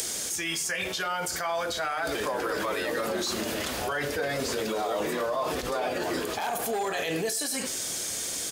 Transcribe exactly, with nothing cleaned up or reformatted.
See Saint John's College High. The program, buddy. You're going to do some great things, and uh, we are all glad. Out of Florida, and this is a